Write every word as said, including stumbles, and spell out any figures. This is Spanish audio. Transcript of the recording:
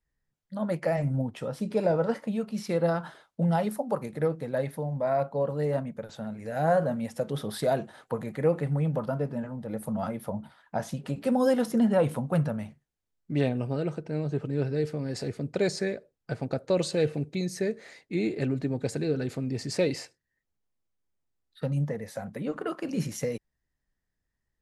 No me caen mucho, así que la verdad es que yo quisiera un iPhone porque creo que el iPhone va acorde a mi personalidad, a mi estatus social, porque creo que es muy importante tener un teléfono iPhone. Así que, ¿qué modelos tienes de iPhone? Cuéntame. Bien, los modelos que tenemos disponibles de iPhone es iPhone trece, iPhone catorce, iPhone quince y el último que ha salido, el iPhone dieciséis. Suena interesante. Yo creo que el dieciséis.